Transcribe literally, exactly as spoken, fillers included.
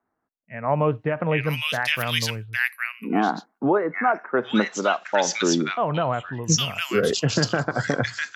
And almost definitely and some almost background definitely noises. Some background noises. Yeah. Well, it's not Christmas well, it's without fall trees. Oh, no, absolutely oh, not. No, absolutely. Right.